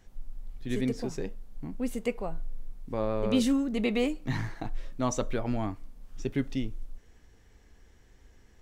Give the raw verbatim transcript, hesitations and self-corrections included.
Tu devines ce que c'est? hmm? Oui, c'était quoi? Bah... Des bijoux, des bébés? Non, ça pleure moins. C'est plus petit.